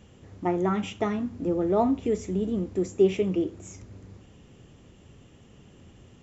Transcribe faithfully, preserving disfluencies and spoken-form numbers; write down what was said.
By lunchtime there were long queues leading to station gates